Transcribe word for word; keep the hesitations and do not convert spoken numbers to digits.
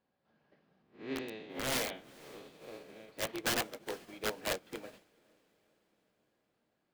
Mm, yeah. Uh, uh, Sandy Bottom, of course, we don't have too much